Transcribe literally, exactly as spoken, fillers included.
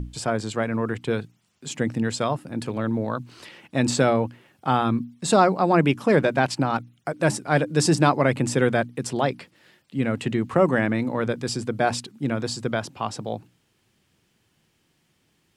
exercises, right, in order to strengthen yourself and to learn more. And so um, so I, I want to be clear that that's not that's I, this is not what I consider that it's like, you know, to do programming, or that this is the best, you know, this is the best possible